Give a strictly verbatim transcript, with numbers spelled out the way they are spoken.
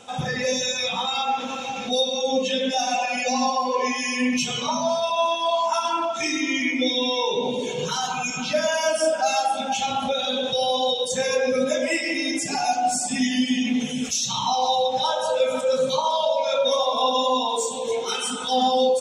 موج دریایی که ما حقیم و هرگز از کف باطل نمی ترسیم. شهادت افتخار ماست از